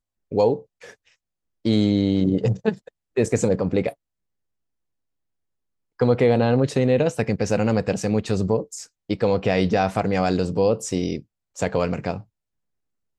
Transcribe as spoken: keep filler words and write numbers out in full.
wow. Y es que se me complica. Como que ganaban mucho dinero hasta que empezaron a meterse muchos bots y como que ahí ya farmeaban los bots y se acabó el mercado.